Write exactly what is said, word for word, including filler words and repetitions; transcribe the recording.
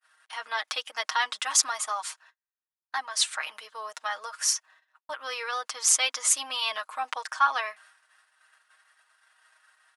I have not taken the time to dress myself. I must frighten people with my looks. What will your relatives say to see me in a crumpled collar?